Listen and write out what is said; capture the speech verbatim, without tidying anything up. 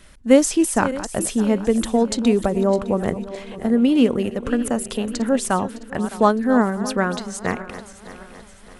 This he sucked, as he had been told to do by the old woman, and immediately the princess came to herself and flung her arms round his neck.